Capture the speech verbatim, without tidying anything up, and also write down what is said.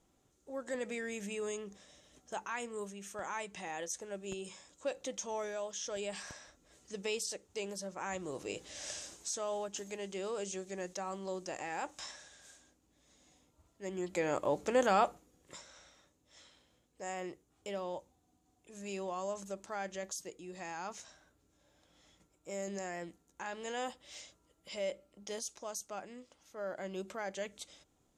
we're going to be reviewing the iMovie for iPad. It's going to be a quick tutorial, show you the basic things of iMovie. So what you're going to do is you're going to download the app, then you're going to open it up, then it'll view all of the projects that you have, and then I'm going to hit this plus button for a new project.